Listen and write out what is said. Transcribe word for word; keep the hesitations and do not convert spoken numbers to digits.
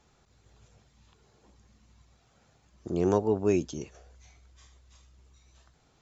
не могу выйти